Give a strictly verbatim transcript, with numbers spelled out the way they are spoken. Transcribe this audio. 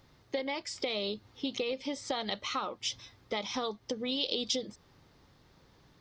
The next day, he gave his son a pouch that held three ancient